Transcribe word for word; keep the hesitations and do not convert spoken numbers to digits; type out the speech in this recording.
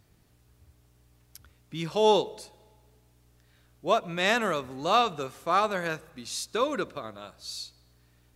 Behold, what manner of love the Father hath bestowed upon us,